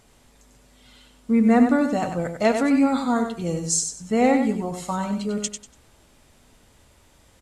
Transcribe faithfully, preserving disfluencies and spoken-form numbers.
Remember that wherever your heart is, there you will find your treasure.